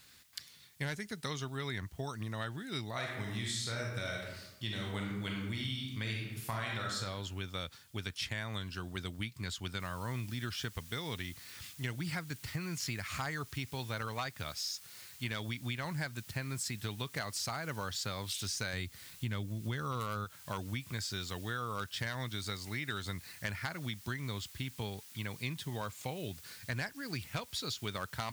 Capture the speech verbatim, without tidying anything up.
You know, I think that those are really important. You know, I really like when you said that, you know, when, when we may find ourselves with a with a challenge or with a weakness within our own leadership ability, you know, we have the tendency to hire people that are like us. You know, we, we don't have the tendency to look outside of ourselves to say, you know, where are our, our weaknesses or where are our challenges as leaders, and, and how do we bring those people, you know, into our fold? And that really helps us with our